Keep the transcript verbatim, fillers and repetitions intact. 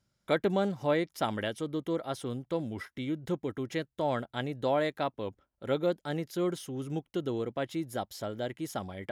Cutman हो एक चामड्याचो दोतोर आसून तो मुष्टियुध्दपटूचें तोंड आनी दोळे कापप, रगत आनी चड सुज मुक्त दवरपाची जापसालदारकी सांबाळटा.